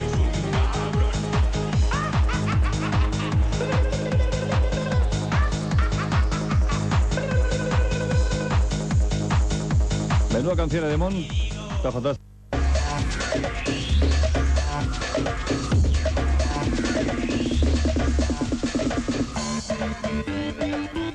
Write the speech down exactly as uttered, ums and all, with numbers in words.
Menuda canción de Mon, está fantástica.